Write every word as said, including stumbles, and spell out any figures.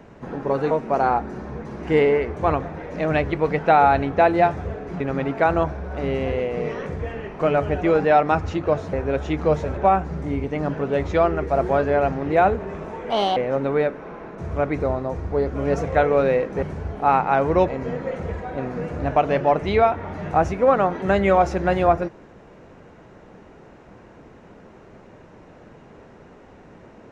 Un proyecto para que, bueno, es un equipo que está en Italia, latinoamericano, eh, con el objetivo de llevar más chicos eh, de los chicos en Europa y que tengan proyección para poder llegar al Mundial, eh, donde voy a, repito, donde voy, me voy a hacer cargo de, de a, a Europa en, en, en la parte deportiva. Así que bueno, un año va a ser un año bastante